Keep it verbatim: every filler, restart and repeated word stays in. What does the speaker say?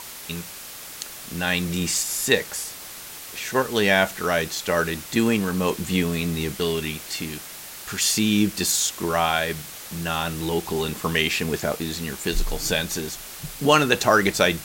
ninety-six, shortly after I'd started doing remote viewing, the ability to perceive, describe non-local information without using your physical senses. One of the targets I